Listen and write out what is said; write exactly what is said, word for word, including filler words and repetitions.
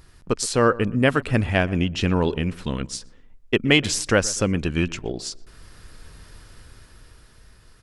But, sir, it never can have any general influence. It may distress some individuals.